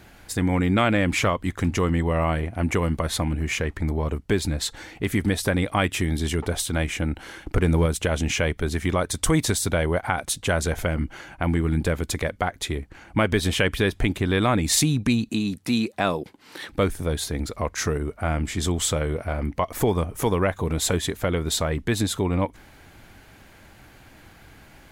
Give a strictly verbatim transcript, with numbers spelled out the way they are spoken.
Thursday morning, nine a.m. sharp, you can join me where I am joined by someone who's shaping the world of business. If you've missed any, iTunes is your destination. Put in the words Jazz and Shapers. If you'd like to tweet us today, we're at Jazz F M, and we will endeavour to get back to you. My business shaper today is Pinky Leilani, C B E D L. Both of those things are true. Um, she's also, um, but for the for the record, an Associate Fellow of the Saïd Business School in Oxford.